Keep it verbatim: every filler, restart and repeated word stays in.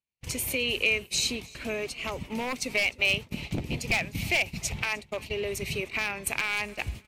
to see if she could help motivate me into getting fit and hopefully lose a few pounds. And